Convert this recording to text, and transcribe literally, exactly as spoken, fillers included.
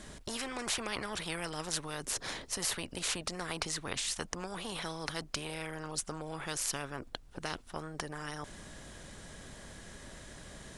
Even when she might not hear her lover's words, so sweetly she denied his wish, that the more he held her dear, and was the more her servant, for that fond denial.